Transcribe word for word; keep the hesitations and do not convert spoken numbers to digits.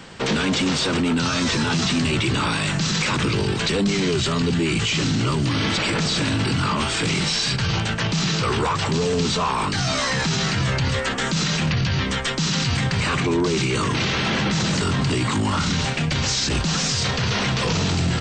nineteen seventy-nine to nineteen eighty-nine. Capital, ten years on the beach and no one's kicked sand in our face. The rock rolls on. Capital Radio, the big one. Six. Oh.